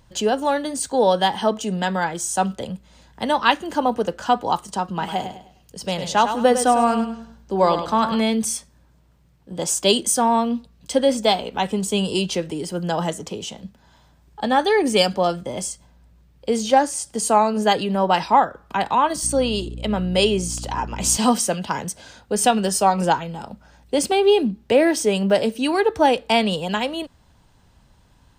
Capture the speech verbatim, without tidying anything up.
that you have learned in school that helped you memorize something. I know I can come up with a couple off the top of my head. The Spanish, Spanish alphabet, alphabet song, song, the world, world continent, the state song. To this day, I can sing each of these with no hesitation. Another example of this is just the songs that you know by heart. I honestly am amazed at myself sometimes with some of the songs that I know. This may be embarrassing, but if you were to play any, and I mean